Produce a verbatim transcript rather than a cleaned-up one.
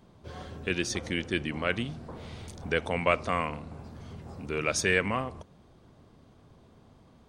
et de sécurité du Mali, des combattants de la C M A.